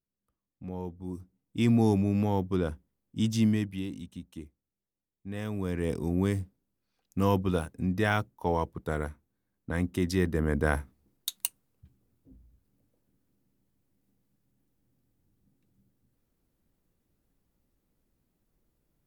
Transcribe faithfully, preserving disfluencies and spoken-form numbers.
ma ọ bụ ime omume ọ bụla iji mebie ikike na nnwere onwe ọ bụla ndị a kọwapụtara na nkeji edemede a.